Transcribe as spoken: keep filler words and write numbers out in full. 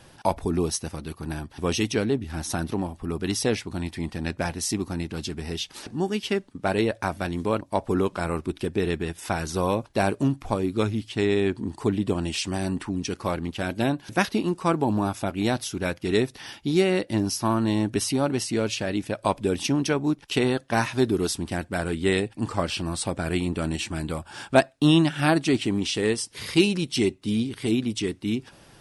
آپولو استفاده کنم. واژه جالبی هست سندروم آپولو، بری سرچ بکنید تو اینترنت، بررسی بکنید راجع بهش. موقعی که برای اولین بار آپولو قرار بود که بره به فضا، در اون پایگاهی که کلی دانشمند تو اونجا کار میکردن، وقتی این کار با موفقیت صورت گرفت، یه انسان بسیار بسیار شریف آبدارچی اونجا بود که قهوه درست میکرد برای این کارشناس‌ها، برای این دانشمندا، و این هر جایی که میشست خیلی جدی خیلی جدی